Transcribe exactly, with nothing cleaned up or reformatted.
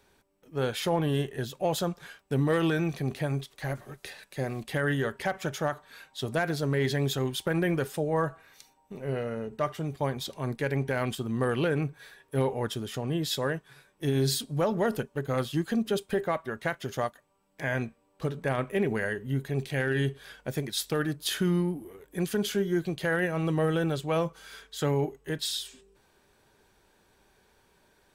The Shawnee is awesome. The Merlin can can can carry your capture truck, so that is amazing. So spending the four uh, doctrine points on getting down to the Merlin or, or to the Shawnee, sorry, is well worth it, because you can just pick up your capture truck and put it down anywhere. You can carry, I think it's thirty-two infantry you can carry on the Merlin as well. So it's